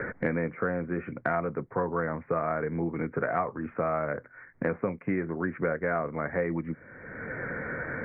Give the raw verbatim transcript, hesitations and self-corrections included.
and then transition out of the program side and moving into the outreach side. And some kids will reach back out and like, hey, would you